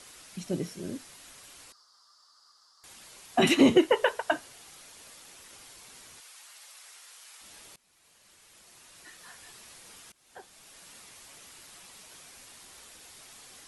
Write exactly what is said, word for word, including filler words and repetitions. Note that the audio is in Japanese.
人です。